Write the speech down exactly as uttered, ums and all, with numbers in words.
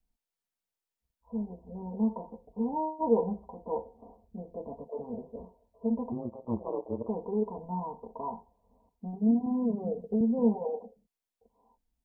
そうですね。なんか、そのを持つことにしてたところなんですよ。洗濯物とかしたら気遣いてくれるかなとか、うーん、犬を